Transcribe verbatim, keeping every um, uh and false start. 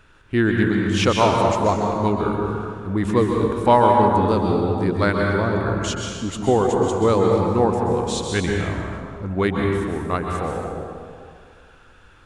Here Gibbons shut off his rocket motor, and we floated far above the level of the Atlantic liners, whose course was well to the north of us anyhow, and waited for nightfall.